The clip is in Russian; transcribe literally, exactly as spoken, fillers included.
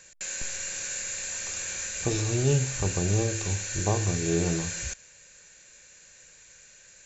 позвони абоненту баба лена